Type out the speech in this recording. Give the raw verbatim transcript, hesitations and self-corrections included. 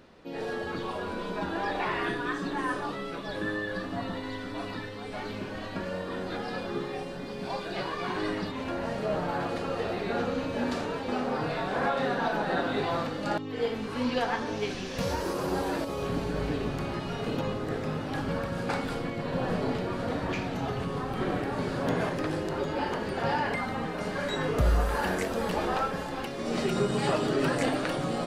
Juga akan terjadi.